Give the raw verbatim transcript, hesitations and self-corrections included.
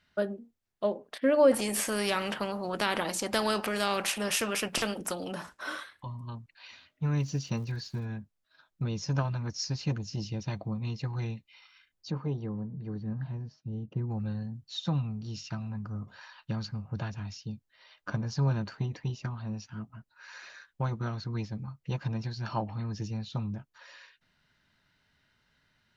嗯，哦，吃过几次阳澄湖大闸蟹，但我也不知道吃的是不是正宗的。哦，因为之前就是每次到那个吃蟹的季节，在国内就会就会有有人还是谁给我们送一箱那个阳澄湖大闸蟹，可能是为了推推销还是啥吧，我也不知道是为什么，也可能就是好朋友之间送的。